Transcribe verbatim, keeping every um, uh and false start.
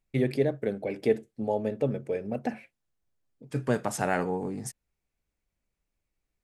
que yo quiera, pero en cualquier momento me pueden matar. Te puede pasar algo.